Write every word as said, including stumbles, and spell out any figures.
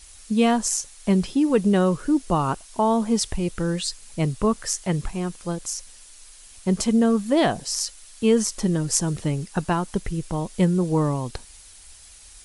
Yes, and he would know who bought all his papers and books and pamphlets. And to know this is to know something about the people in the world.